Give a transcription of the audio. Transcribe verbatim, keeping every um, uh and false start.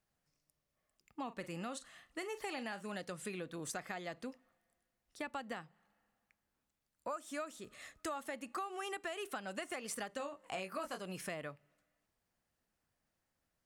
Μα ο πετεινός δεν ήθελε να δούνε τον φίλο του στα χάλια του και απαντά: «Όχι, όχι, το αφεντικό μου είναι περήφανο, δεν θέλει στρατό, εγώ θα τον υφέρω».